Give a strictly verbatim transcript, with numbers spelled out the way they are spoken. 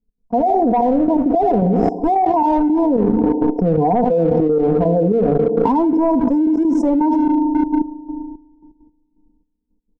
Hello, darling, how's it going? Hey, how are you? Doing well, thank you. How are you? I'm good, thank you so much.